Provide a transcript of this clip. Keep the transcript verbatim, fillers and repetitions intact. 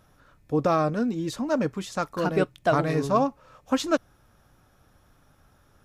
보다는 이 성남에프씨 사건에 관해서 훨씬 더